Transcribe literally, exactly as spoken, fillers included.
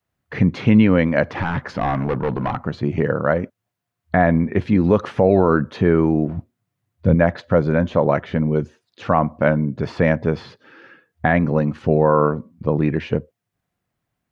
continuing attacks on liberal democracy here, right? And if you look forward to the next presidential election with Trump and DeSantis angling for the leadership